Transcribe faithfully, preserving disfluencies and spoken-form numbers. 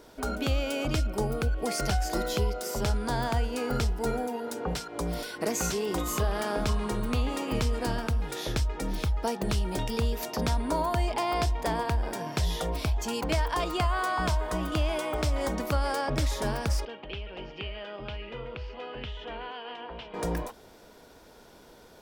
берегу, пусть так случится наяву, рассеется мираж, поднимет лифт на мой этаж. Тебя, а я едва дыша, сто первый сделаю свой шаг.